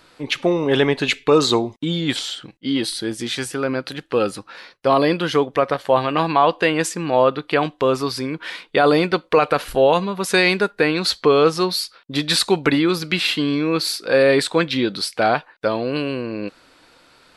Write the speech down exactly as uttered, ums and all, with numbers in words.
Tipo um elemento de puzzle. Isso, isso, existe esse elemento de puzzle. Então, além do jogo plataforma normal, tem esse modo que é um puzzlezinho. E além do plataforma, você ainda tem os puzzles de descobrir os bichinhos é, escondidos, tá? Então...